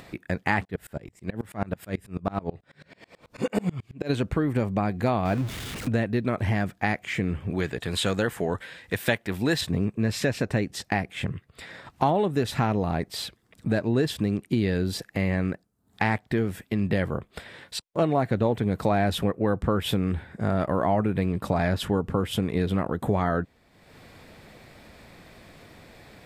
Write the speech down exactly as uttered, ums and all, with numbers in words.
an active faith. You never find a faith in the Bible that is approved of by God that did not have action with it. And so, therefore, effective listening necessitates action. All of this highlights that listening is an active endeavor. So unlike adulting a class where, where a person, uh, or auditing a class where a person is not required